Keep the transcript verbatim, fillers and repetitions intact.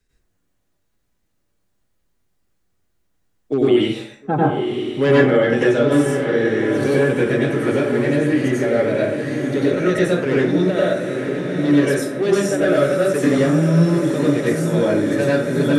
Uy, bueno, empezamos, eh, súper entretenido tu pregunta, también es difícil, la verdad. Yo creo que esa pregunta, mi respuesta, la verdad, sería muy contextual. Esa, esa